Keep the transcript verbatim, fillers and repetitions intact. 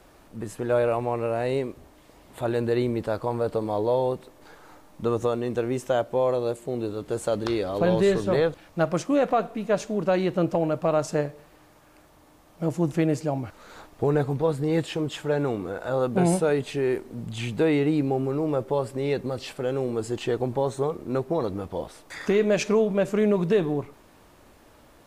Bismillahirrahmanirrahim. Falënderimi takon vetëm Allahut. Do të thonë intervista e parë dhe fundit të Sadria. Allahu shpërblet. Na përshkruaj pak pika shkurta jetën tonë para se me fut fenë islame. Po unë kam pas një jetë shumë të shfrenume, edhe besoj që çdo i ri më mënu me pas një jetë më të shfrenume se që e kam pasur, nuk mundet me pas. Ti me shkruaj me fry nuk di burr.